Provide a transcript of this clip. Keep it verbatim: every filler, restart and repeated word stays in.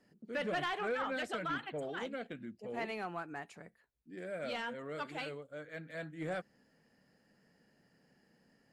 But but I don't know. There's a lot of time. We're not going to do polls. Depending on what metric. Yeah. Yeah. Okay. You know, and and you have.